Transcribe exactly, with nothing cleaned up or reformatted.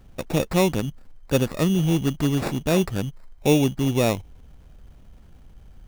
but Kurt told him that if only he would do as he bade him, all would be well.